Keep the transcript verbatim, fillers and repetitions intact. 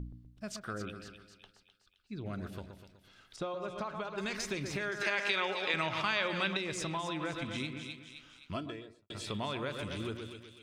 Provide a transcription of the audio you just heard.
That's great. He's wonderful. So let's talk about the next thing. Terror attack in, o- in Ohio. Monday, a Somali refugee. Monday, a Somali refugee with